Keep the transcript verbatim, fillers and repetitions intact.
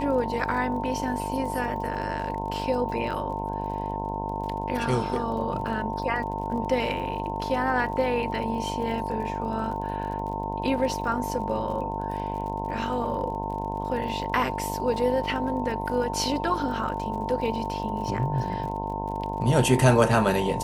就是我觉得 R and B 像 S Z A 的 Kill Bill， 然后嗯 Kiana 对 Kiana Ladé 的一些，比如说 Irresponsible， 然后或者是 X， 我觉得他们的歌其实都很好听，都可以去听一下。你有去看过他们的演